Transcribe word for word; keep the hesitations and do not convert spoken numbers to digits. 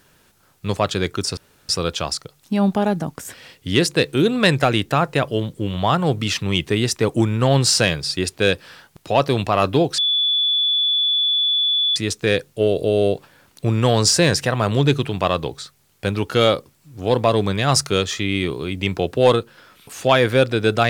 nu face decât să sărăcească. E un paradox. Este în mentalitatea umană obișnuită, este un nonsens, este poate un paradox, este o, o, un nonsens, chiar mai mult decât un paradox. Pentru că vorba românească și din popor, foaie verde de dai